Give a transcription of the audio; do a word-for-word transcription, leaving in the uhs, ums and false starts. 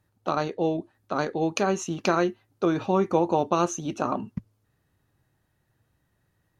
大澳大澳街市街對開嗰個巴士站